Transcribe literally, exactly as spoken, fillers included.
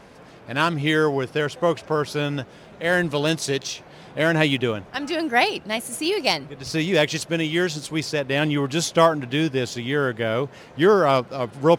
And I'm here with their spokesperson, Erin Valencic. Erin, how you doing? I'm doing great. Nice to see you again. Good to see you. Actually, it's been a year since we sat down. You were just starting to do this a year ago. You're a, a real